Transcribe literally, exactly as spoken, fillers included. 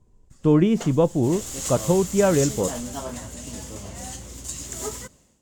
তৰি শিৱপুৰ কাঠৌটিয়া ৰেলপথ